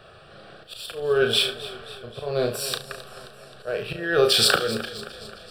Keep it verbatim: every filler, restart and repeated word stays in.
storage components right here. Let's just go ahead and